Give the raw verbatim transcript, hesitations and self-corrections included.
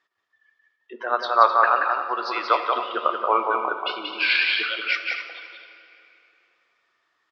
International bekannt wurde sie jedoch durch ihre Erfolge im alpinen Skirennen.